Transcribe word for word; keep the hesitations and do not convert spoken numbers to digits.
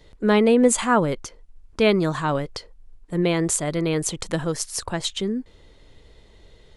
My name is Howitt, Daniel Howitt, the man said in answer to the host's question.